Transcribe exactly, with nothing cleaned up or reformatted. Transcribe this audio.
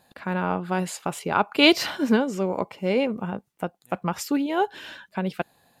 keiner weiß, was hier abgeht. Ne? So, okay, was, was machst du hier? Kann ich was